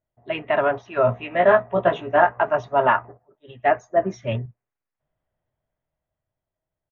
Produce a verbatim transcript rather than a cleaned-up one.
La intervenció efímera pot ajudar a desvelar oportunitats de disseny.